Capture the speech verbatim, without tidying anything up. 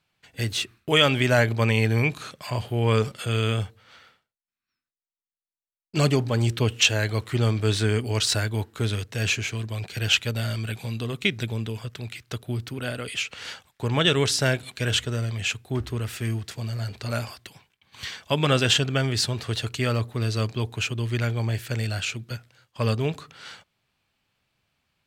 egy olyan világban élünk, ahol ö, nagyobb a nyitottság a különböző országok között, elsősorban kereskedelemre gondolok itt, de gondolhatunk itt a kultúrára is. Akkor Magyarország a kereskedelem és a kultúra főútvonalán található. Abban az esetben viszont, hogyha kialakul ez a blokkosodó világ, amely felé lássuk be haladunk,